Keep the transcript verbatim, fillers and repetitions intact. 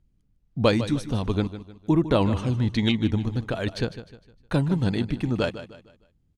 ബൈജൂസ് സ്ഥാപകൻ ഒരു ടൗൺഹാൾ മീറ്റിംഗിൽ വിതുമ്പുന്ന കാഴ്ച കണ്ണ് നനയിപ്പിക്കുന്നതായി.